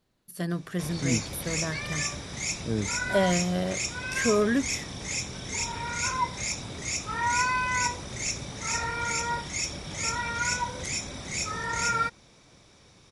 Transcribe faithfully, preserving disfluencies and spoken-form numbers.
Sen o Prison Break'i söylerken. Evet. Ee, körlük